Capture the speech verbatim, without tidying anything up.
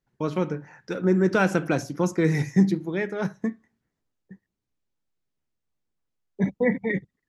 Franchement, toi- toi- mets- mets-toi à sa place. Tu penses que tu pourrais, toi?